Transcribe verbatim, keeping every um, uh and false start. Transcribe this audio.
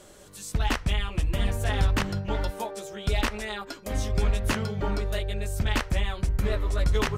Just slap down and ass out. Motherfuckers react now. What you wanna do when we legging this smack down? Never let go.